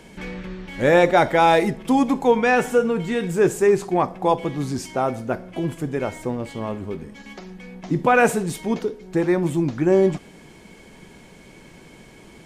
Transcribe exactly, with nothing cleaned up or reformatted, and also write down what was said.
É, Cacá, e tudo começa no dia dezesseis com a Copa dos Estados da Confederação Nacional de Rodeio. E para essa disputa teremos um grande